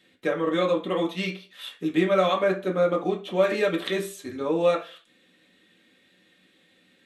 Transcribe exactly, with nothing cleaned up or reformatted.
تعمل رياضة وتروح وتيجي، البهيمة لو عملت م مجهود شوية بتخس، اللي هو